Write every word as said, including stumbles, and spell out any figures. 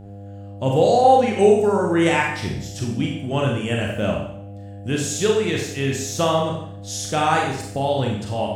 Of all the overreactions to week one in the N F L, the silliest is some sky is falling talk